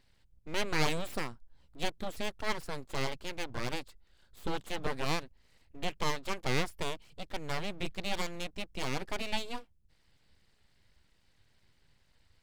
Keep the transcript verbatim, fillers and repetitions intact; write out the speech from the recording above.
में मायूस आं जे तुस घर संचालकें दे बारे च सोचे बगैर डिटर्जेंट आस्तै इक नमीं बिक्करी रणनीति त्यार करी लेई ऐ।